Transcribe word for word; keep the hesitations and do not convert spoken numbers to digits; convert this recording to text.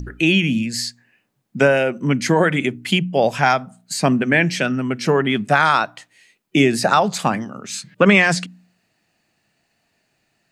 eighties, the majority of people have some dementia. The majority of that is Alzheimer's. Let me ask you,